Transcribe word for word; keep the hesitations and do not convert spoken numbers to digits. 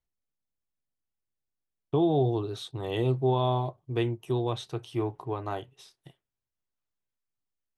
そうですね。英語は勉強はした記憶はないですね。